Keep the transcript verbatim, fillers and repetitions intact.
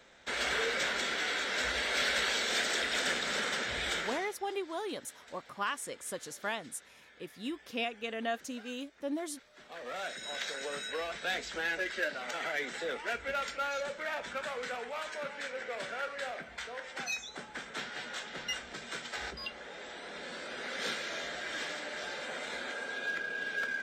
Where's Wendy Williams or classics such as Friends? If you can't get enough T V, then there's... All right. Awesome work, bro. Thanks, man. Take care now. All right, you too. Wrap it up, man. Wrap it up. Come on, we got one more thing to go. Hurry up. Don't stop.